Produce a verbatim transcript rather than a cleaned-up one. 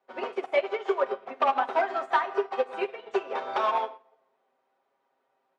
vinte e seis de julho. Informações no site Recife em Dia.